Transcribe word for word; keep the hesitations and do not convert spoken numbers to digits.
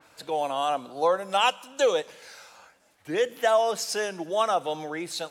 what's going on. I'm learning not to do it. Did thou send one of them recently